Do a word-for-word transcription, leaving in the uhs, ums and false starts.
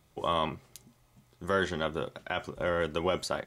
um, version of the app or the website.